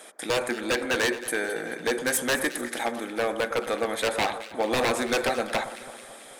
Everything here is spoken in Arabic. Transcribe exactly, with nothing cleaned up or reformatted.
طلعت من اللجنه لقيت لقيت ناس ماتت، قلت الحمد لله والله قدر الله ما شاء فعل، والله العظيم لقيت واحده انتحر.